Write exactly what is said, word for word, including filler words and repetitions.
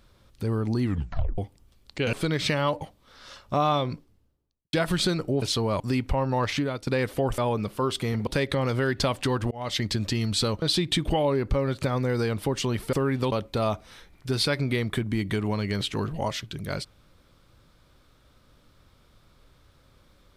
They were leaving. Good. Finish out. Um, Jefferson will S O L. The Palomar shootout today at fourth L in the first game, but take on a very tough George Washington team. So I see two quality opponents down there. They unfortunately fell thirty, but uh, the second game could be a good one against George Washington, guys.